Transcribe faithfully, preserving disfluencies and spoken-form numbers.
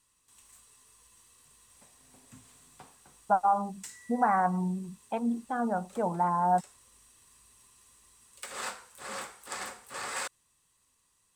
Vâng, nhưng mà em nghĩ sao nhở, kiểu là